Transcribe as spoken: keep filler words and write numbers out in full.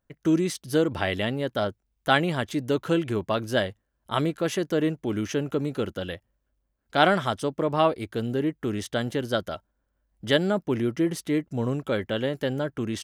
Tourist जर भायल्यान येतात, तांणी हाची दखल घेवपाक जाय, आमी कशे तरेन पोल्युशन कमी करतले. कारण हाचो प्रभाव एकंदरीत टुरिस्टांचेर जाता. जेन्ना पोल्युटेड स्टेट म्हणून कळटलें तेन्ना टुरिस्टांक